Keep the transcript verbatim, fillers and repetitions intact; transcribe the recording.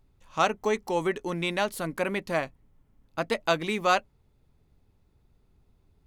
ਹਰ ਕੋਈ ਕੋਵਿਡ ਉੱਨੀ ਨਾਲ ਸੰਕਰਮਿਤ ਹੈ ਅਤੇ ਅਗਲੀ ਵਾਰ